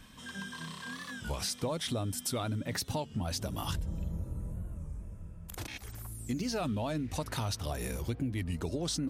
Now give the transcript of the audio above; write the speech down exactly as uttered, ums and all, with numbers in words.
Was Deutschland zu einem Exportmeister macht. In dieser neuen Podcast-Reihe rücken wir die großen